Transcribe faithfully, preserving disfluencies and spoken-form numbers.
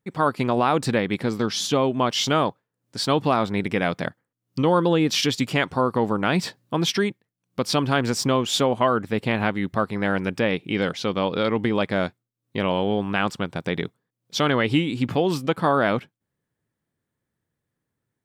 parking allowed today because there's so much snow. The snowplows need to get out there. Normally, it's just you can't park overnight on the street, but sometimes it snows so hard they can't have you parking there in the day either, so they'll, it'll be like a, you know, a little announcement that they do. So anyway, he, he pulls the car out,